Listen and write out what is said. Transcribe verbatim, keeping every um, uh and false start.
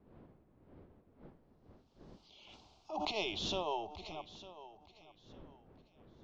Okay, so picking up